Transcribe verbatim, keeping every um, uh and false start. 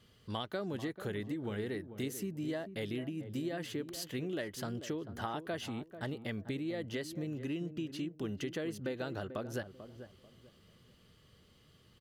म्हाका म्हजे खरेदी वळेरेंत देसीदिया एल.ई.डी. दिया शेप्ड स्ट्रिंग लायट्सांच्यो धा काशी आनी एम्पिरिया जॅस्मिन ग्रीन टीचीं पंचेचाळीस बॅगां घालपाक जाय.